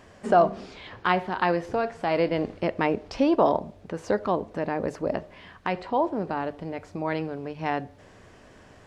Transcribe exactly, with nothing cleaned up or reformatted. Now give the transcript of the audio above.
So I thought I was so excited, and at my table, the circle that I was with, I told them about it the next morning when we had